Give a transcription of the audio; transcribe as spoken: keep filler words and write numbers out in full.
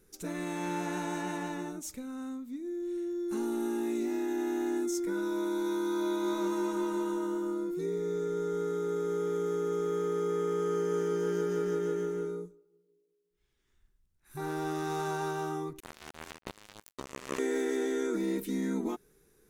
Stanska View. I ask of you. How can you if you want